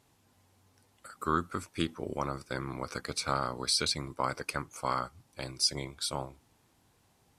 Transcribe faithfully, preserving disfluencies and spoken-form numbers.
A group of people, one of them with a guitar, were sitting by the campfire and singing song.